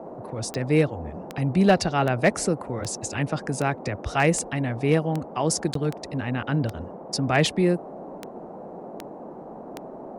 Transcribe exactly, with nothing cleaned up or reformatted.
Kurs der Währungen. Ein bilateraler Wechselkurs ist einfach gesagt der Preis einer Währung ausgedrückt in einer anderen. Zum Beispiel